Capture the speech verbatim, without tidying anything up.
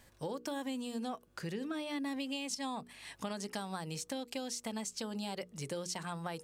オートアベニューの車屋ナビゲーション。この時間は西東京市田無町にある自動車販売